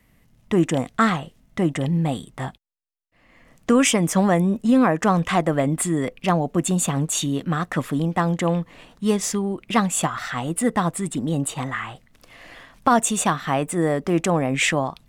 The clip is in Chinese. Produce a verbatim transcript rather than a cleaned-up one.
对准爱，对准美的。读沈从文婴儿状态的文字，让我不禁想起马可福音当中，耶稣让小孩子到自己面前来，抱起小孩子对众人说：